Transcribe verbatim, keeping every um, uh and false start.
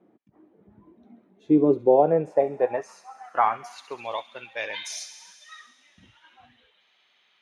She was born in Saint-Denis, France to Moroccan parents.